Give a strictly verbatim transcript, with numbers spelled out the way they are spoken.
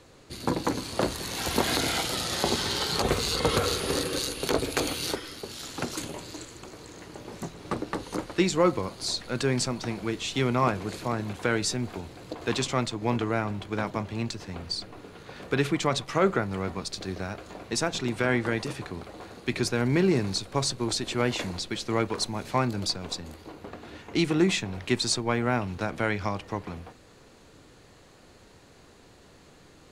These robots are doing something which you and I would find very simple. They're just trying to wander around without bumping into things. But if we try to program the robots to do that, it's actually very, very difficult, because there are millions of possible situations which the robots might find themselves in. Evolution gives us a way around that very hard problem.